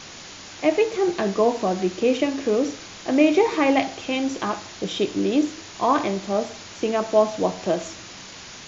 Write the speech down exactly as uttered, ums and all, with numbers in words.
Every time I go for a vacation cruise, a major highlight comes up the ship leaves or enters Singapore's waters.